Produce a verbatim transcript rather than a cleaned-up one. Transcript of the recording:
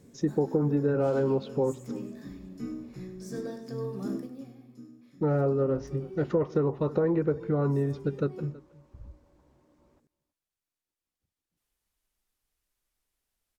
si può considerare uno sport. Eh, allora sì, e forse l'ho fatto anche per più anni rispetto a te.